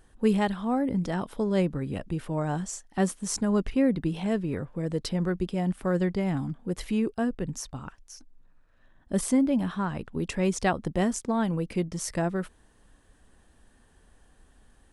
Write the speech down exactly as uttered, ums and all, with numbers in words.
We had hard and doubtful labor yet before us, as the snow appeared to be heavier where the timber began further down, with few open spots. Ascending a height, we traced out the best line we could discover